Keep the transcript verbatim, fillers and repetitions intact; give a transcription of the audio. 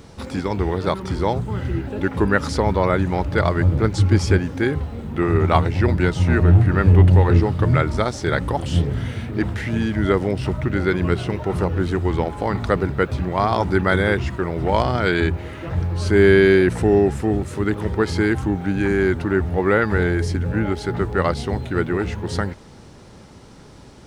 Artisans, de vrais artisans, de commerçants dans l'alimentaire avec plein de spécialités, de la région bien sûr, et puis même d'autres régions comme l'Alsace et la Corse. Et puis nous avons surtout des animations pour faire plaisir aux enfants, une très belle patinoire, des manèges que l'on voit. Et il faut, faut, faut décompresser, il faut oublier tous les problèmes et c'est le but de cette opération qui va durer jusqu'au cinq.